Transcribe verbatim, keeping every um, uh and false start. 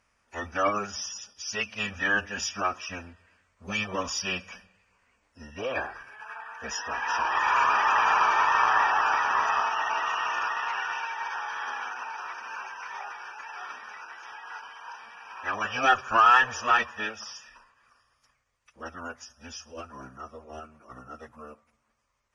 and those seeking their destruction, we will seek their destruction. And when you have crimes like this, whether it's this one or another one or another group,